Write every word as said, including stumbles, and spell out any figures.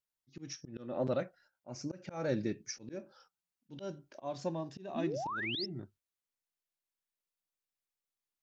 iki buçuk milyonu alarak aslında kar elde etmiş oluyor. Bu da arsa mantığıyla aynı sanırım, değil mi?